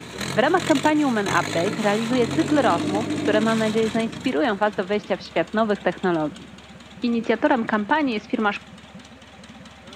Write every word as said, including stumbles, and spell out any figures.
W ramach kampanii Women Update realizuję cykl rozmów, które mam nadzieję zainspirują Was do wejścia w świat nowych technologii. Inicjatorem kampanii jest firma